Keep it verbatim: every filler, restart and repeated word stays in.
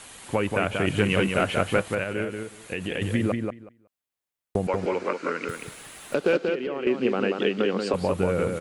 kvalitásait, zsenialitását vette elő egy, egy villabombagokat lőni. Tehát Thierry Henry nyilván egy, egy nagyon szabad